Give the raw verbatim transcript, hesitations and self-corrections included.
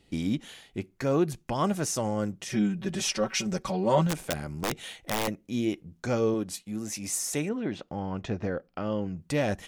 it goads Boniface on to the destruction of the Colonna family, and it goads Ulysses' sailors on to their own death.